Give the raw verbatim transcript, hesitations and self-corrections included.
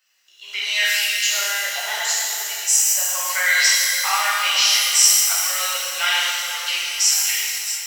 In the near future, telemedicine could be the system offers our patients a world of life opportunities and treatments.